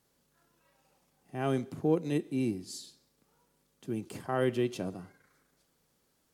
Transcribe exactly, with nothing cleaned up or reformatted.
How important it is to encourage each other.